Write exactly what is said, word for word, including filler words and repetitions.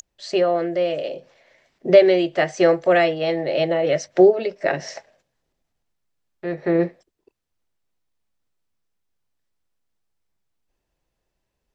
opción de, de meditación por ahí en, en áreas públicas. Ujú.